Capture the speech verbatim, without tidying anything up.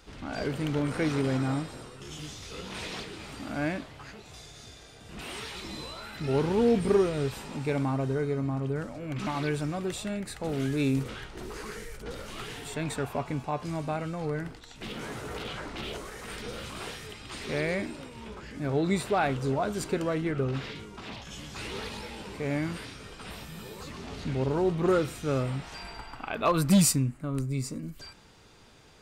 Right, everything going crazy right now. Alright. Get him out of there, get him out of there. Oh, now there's another Shanks. Holy. Shanks are fucking popping up out of nowhere. Okay. Yeah, hold these flags. Why is this kid right here, though? Okay. Alright, that was decent. That was decent.